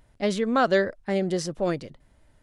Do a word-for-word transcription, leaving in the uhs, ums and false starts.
As your mother, I am disappointed.